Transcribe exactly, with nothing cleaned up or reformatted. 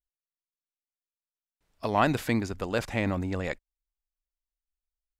Align the fingers of the left hand on the iliac.